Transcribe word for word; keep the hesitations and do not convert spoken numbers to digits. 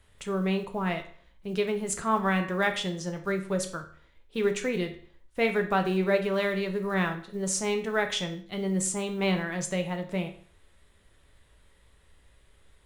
to remain quiet, and giving his comrade directions in a brief whisper, he retreated, favored by the irregularity of the ground, in the same direction and in the same manner as they had advanced.